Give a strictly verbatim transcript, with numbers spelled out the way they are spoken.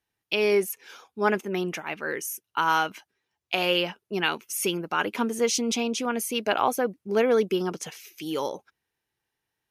is one of the main drivers of a, you know, seeing the body composition change you want to see, but also literally being able to feel.